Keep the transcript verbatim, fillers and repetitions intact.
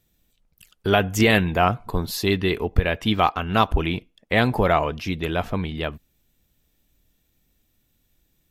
L'azienda, con sede operativa a Napoli, è ancora oggi della famiglia